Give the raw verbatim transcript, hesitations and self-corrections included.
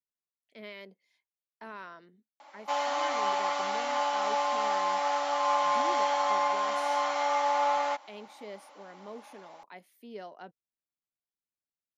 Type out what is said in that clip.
And um, I find that the more I can do that, the less anxious or emotional I feel about